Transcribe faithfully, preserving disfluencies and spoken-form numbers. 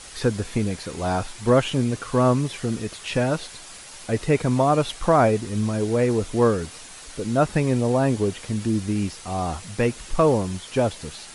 said the phoenix at last, brushing the crumbs from its chest. "I take a modest pride in my way with words, but nothing in the language can do these, ah, baked poems justice.